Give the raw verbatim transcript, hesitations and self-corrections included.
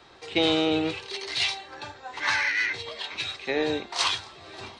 King. Okay.